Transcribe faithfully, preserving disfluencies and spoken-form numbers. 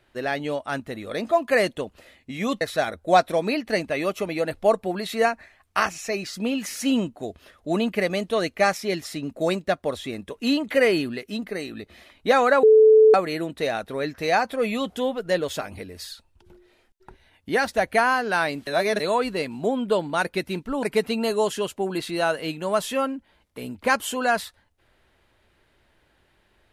del año anterior. En concreto, YouTube cuatro mil treinta y ocho millones por publicidad a seis mil cinco, un incremento de casi el cincuenta por ciento. Increíble, increíble. Y ahora voy a abrir un teatro, el Teatro YouTube de Los Ángeles. Y hasta acá la entrega de hoy de Mundo Marketing Plus, marketing, negocios, publicidad e innovación en cápsulas